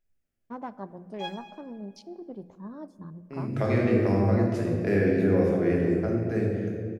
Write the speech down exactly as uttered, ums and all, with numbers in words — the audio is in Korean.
하다가 먼저 연락하는 친구들이 당황하진 않을까? 음, 당연히 당황하겠지. 애 이제 와서 왜 이래? 하는데